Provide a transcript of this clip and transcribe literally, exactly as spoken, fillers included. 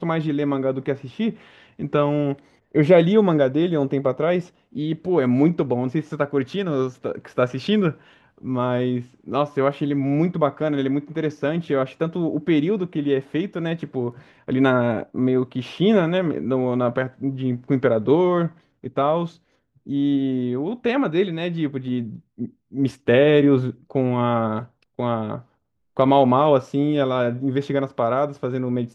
mais de ler mangá do que assistir, então eu já li o mangá dele há um tempo atrás e, pô, é muito bom. Não sei se você tá curtindo, ou se tá- que você tá assistindo, mas, nossa, eu acho ele muito bacana, ele é muito interessante. Eu acho tanto o período que ele é feito, né, tipo, ali na meio que China, né, no, na, perto de, com o imperador e tal. E o tema dele, né, tipo, de mistérios com a, com a, com a Mau Mau, assim, ela investigando as paradas, fazendo